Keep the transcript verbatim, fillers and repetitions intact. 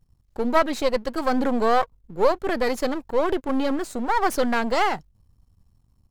கும்பாபிஷேகத்துக்கு வந்துருங்கோ, கோபுர தரிசனம் கோடி புண்ணியம்னு சும்மாவா சொன்னாங்க?